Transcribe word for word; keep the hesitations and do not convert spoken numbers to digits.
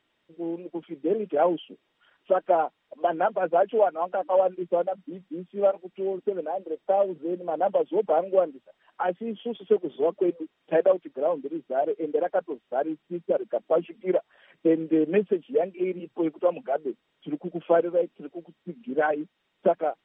kufidelity house. Saka manumbers acho vanhu vanga akawandisa na-B B C vari kuti seven hundred thousand manumbers obva angowandisa, asi isusu sekuziva kwedu taida kuti ground rizare ende rakatozarisisa rikapashukira, ende message yange iripo yekuti vaMugabe tiri kukufarirai, tiri kukutsigirai. Saka